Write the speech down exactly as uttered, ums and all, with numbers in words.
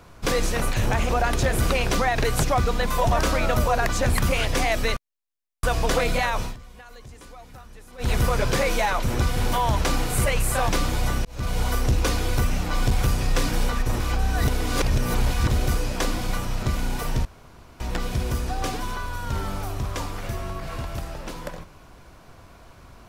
Visions, I hate, but I just can't grab it. Struggling for my freedom, but I just can't have it. Up a way out. Knowledge is wealth, I'm just waiting for the payout. Uh, say something.